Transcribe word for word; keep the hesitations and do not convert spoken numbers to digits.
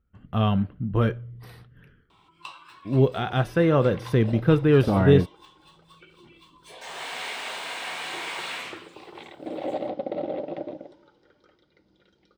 Um, but well, I, I say all that to say because there's Sorry. this.